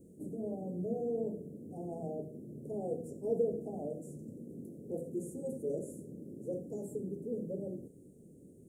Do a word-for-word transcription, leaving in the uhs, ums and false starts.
There are more uh, parts, other parts of the surface that pass in between. There are